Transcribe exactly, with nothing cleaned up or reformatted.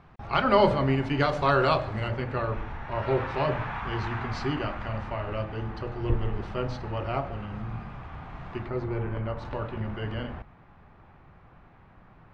I don't know if, I mean, if he got fired up. I mean, I think our, our whole club, as you can see, got kind of fired up. They took a little bit of offense to what happened, and because of it, it ended up sparking a big inning.